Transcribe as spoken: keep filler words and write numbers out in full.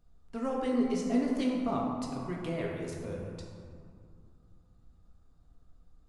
The robin is anything but a gregarious bird.